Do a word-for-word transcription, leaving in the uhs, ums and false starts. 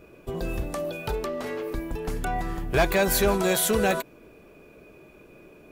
La canción es una